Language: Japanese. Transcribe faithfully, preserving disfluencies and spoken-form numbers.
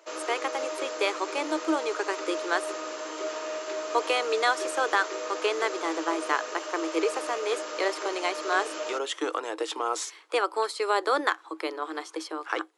使い方について保険のプロに伺っていきます。保険見直し相談、保険ナビのアドバイザー、牧上照久さんです。よろしくお願いします。よろしくお願いいたします。では今週はどんな保険のお話でしょうか。はい、